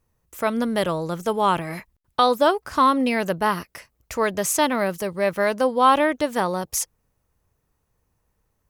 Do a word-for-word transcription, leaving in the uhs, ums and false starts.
from the middle of the water. Although calm near the back, toward the center of the river the water develops